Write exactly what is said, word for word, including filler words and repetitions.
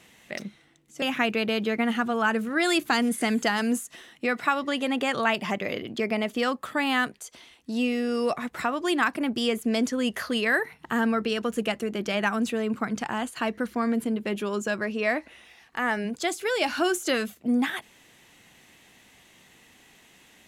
Stay hydrated. You're going to have a lot of really fun symptoms. You're probably going to get lightheaded. You're going to feel cramped. You are probably not going to be as mentally clear um, or be able to get through the day. That one's really important to us, high performance individuals over here. Um, just really a host of not